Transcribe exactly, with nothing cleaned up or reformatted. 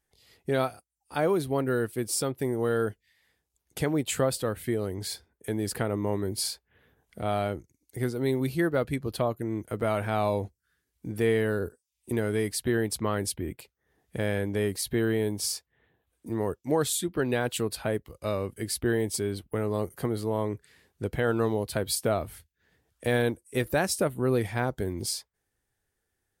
You know, I always wonder if it's something where, can we trust our feelings in these kind of moments? Uh, because, I mean, we hear about people talking about how they're, you know, they experience mind speak and they experience more more supernatural type of experiences when along comes along the paranormal type stuff. And if that stuff really happens,